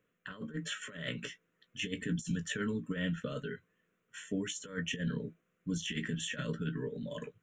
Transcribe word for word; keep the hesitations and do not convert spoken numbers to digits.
Albert Frank, Jacob's maternal grandfather, a four-star general, was Jacob's childhood role model.